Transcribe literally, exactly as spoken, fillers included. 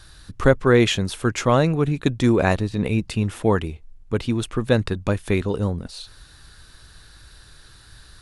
preparations for trying what he could do at it in eighteen forty, but he was prevented by fatal illness.